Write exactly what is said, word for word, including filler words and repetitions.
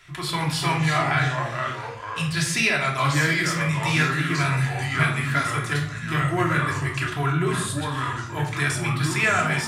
på sånt som jag är intresserad av. Jag är liksom en idédriven människa, så att jag, jag går väldigt mycket på lust, och det som intresserar mig